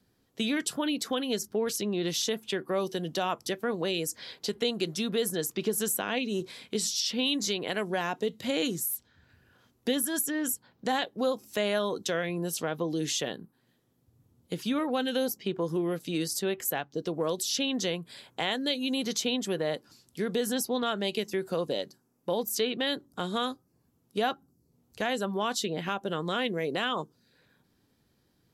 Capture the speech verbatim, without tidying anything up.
The year twenty twenty is forcing you to shift your growth and adopt different ways to think and do business because society is changing at a rapid pace. Businesses that will fail during this revolution. If you are one of those people who refuse to accept that the world's changing and that you need to change with it, your business will not make it through COVID. Bold statement? Uh-huh. Yep. Guys, I'm watching it happen online right now.